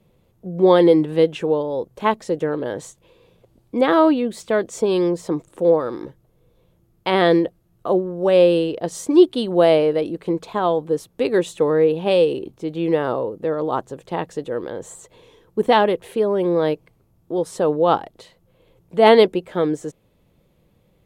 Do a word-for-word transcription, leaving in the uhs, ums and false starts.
one individual taxidermist. Now you start seeing some form and a way, a sneaky way that you can tell this bigger story, hey, did you know there are lots of taxidermists, without it feeling like, well, so what? Then it becomes